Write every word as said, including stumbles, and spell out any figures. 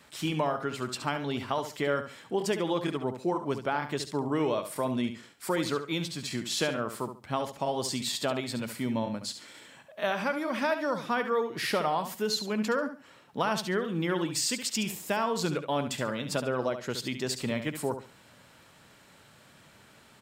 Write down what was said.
Key markers for timely health care. We'll take a look at the report with Bacchus Barua from the Fraser Institute Center for Health Policy Studies in a few moments. Uh, have you had your hydro shut off this winter? Last year, nearly sixty thousand Ontarians had their electricity disconnected for